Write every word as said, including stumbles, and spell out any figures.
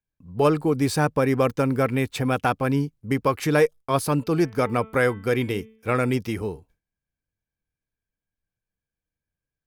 बलको दिशा परिवर्तन गर्ने क्षमता पनि विपक्षीलाई असन्तुलित गर्न प्रयोग गरिने रणनीति हो।